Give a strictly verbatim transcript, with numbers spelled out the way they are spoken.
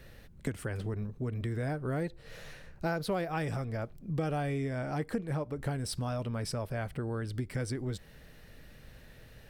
good friends wouldn't wouldn't do that, right? Uh, so I, I hung up, but I uh, I couldn't help but kind of smile to myself afterwards, because it was